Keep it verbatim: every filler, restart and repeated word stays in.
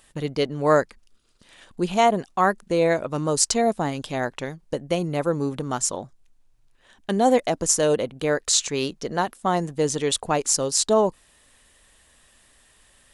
but it didn't work. We had an arc there of a most terrifying character, but they never moved a muscle. Another episode at Garrick Street did not find the visitors quite so stoical.